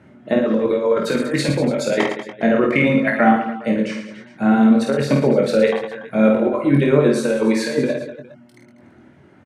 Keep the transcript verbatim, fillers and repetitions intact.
and the logo. It's a very simple website and a repeating background image. Um, it's a very simple website. Uh, but what you do is uh, we save it.